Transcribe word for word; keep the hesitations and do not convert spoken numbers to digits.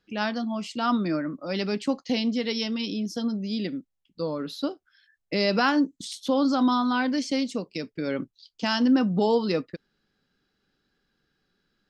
yemeklerden hoşlanmıyorum. Öyle böyle çok tencere yemeği insanı değilim doğrusu. Ee, ben son zamanlarda şey çok yapıyorum. Kendime bowl yapıyorum.